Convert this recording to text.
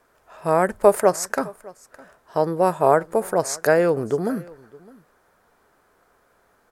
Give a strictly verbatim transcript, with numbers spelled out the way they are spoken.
Hard på flaska. Han var hard på flaska i ungdommen.